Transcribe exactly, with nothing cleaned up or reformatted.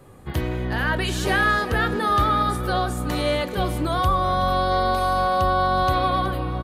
Aby siam pragnął, to śnieg, to znowu.